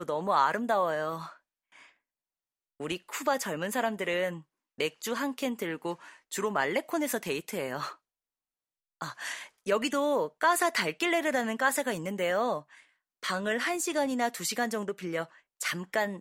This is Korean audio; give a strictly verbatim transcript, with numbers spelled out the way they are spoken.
너무 아름다워요. 우리 쿠바 젊은 사람들은 맥주 한 캔 들고 주로 말레콘에서 데이트해요. 아, 여기도 까사 달길레르라는 까사가 있는데요. 방을 한 시간이나 두 시간 정도 빌려 잠깐